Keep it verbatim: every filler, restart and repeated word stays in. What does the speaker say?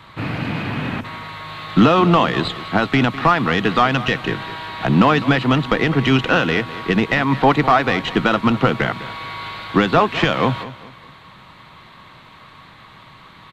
Low noise has been a primary design objective, and noise measurements were introduced early in the M forty-five H development program. Results show